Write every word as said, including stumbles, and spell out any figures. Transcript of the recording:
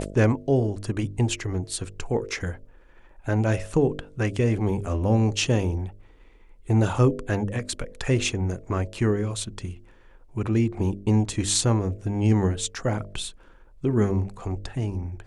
them all to be instruments of torture, and I thought they gave me a long chain, in the hope and expectation that my curiosity would lead me into some of the numerous traps the room contained.